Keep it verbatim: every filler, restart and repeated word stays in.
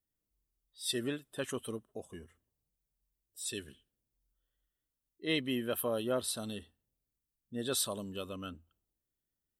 Sevil tək oturub oxuyur. Sevil. Ey bir vəfa yar səni, necə salım yada mən?